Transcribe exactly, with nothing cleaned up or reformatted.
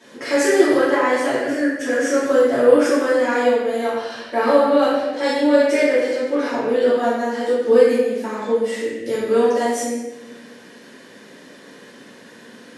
还是可以回答一下，就是诚实回答，如实回答有没有。然后如果他因为这个他就不考虑的话，那他就不会给你发后续，也不用担心。